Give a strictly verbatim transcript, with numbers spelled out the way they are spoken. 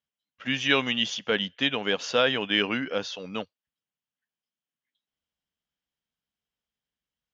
Plusieurs municipalités dont Versailles ont des rues à son nom.